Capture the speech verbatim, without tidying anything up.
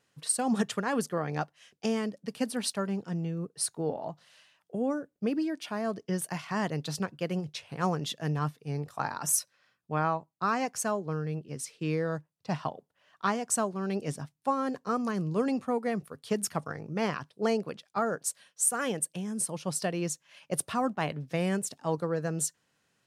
so much when I was growing up, and the kids are starting a new school. Or maybe your child is ahead and just not getting challenged enough in class. Well, I X L Learning is here to help. I X L Learning is a fun online learning program for kids covering math, language, arts, science, and social studies. It's powered by advanced algorithms.